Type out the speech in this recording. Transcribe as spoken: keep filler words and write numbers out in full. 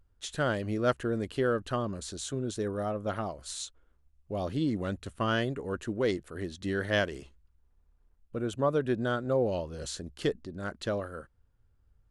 Each time he left her in the care of Thomas as soon as they were out of the house, while he went to find or to wait for his dear Hattie. But his mother did not know all this, and Kit did not tell her.